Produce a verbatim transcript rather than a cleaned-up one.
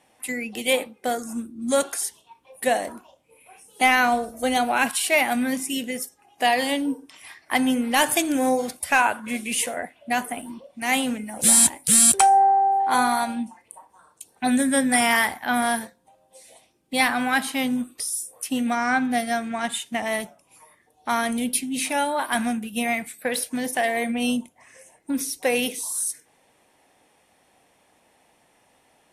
read it, but looks good. Now, when I watch it, I'm gonna see if it's better than, I mean, nothing will top Jersey Shore. Nothing. I didn't even know that. Um, other than that, uh, yeah, I'm watching Teen Mom, then I'm watching a uh, new T V show. I'm gonna be getting ready for Christmas. I already made some space.